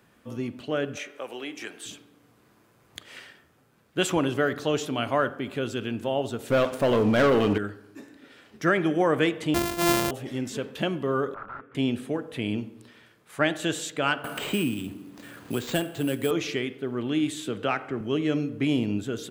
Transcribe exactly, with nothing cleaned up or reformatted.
The Pledge of Allegiance. This one is very close to my heart because it involves a fellow Marylander. During the War of eighteen twelve, in September eighteen fourteen, Francis Scott Key was sent to negotiate the release of Doctor William Beanes, a